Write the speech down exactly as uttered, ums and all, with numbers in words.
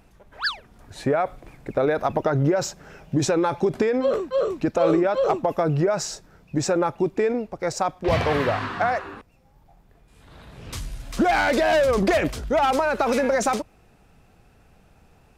Siap, kita lihat apakah Gias bisa nakutin. Kita lihat apakah Gias bisa nakutin pakai sapu atau enggak. Eh, game, game. Ah, mana takutin pakai sapu?